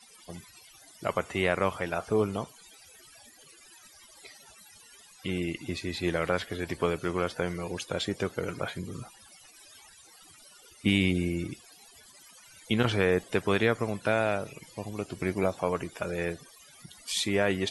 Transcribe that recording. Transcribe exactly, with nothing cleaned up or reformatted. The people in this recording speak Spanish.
la pastilla roja y la azul, ¿no? Y, y sí, sí, la verdad es que ese tipo de películas también me gusta, así tengo que verlas sin duda. Y, y no sé, te podría preguntar, por ejemplo, tu película favorita, de si hay